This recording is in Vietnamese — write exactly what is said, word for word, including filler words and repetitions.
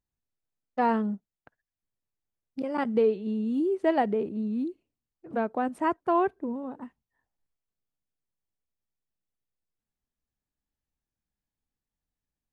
Càng nghĩa là để ý, rất là để ý và quan sát tốt đúng không ạ?